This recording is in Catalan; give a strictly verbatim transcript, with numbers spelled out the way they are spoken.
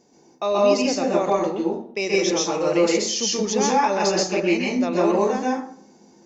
El bisbe de Porto, Pedro Salvadores, s'oposà a l'establiment de l'orde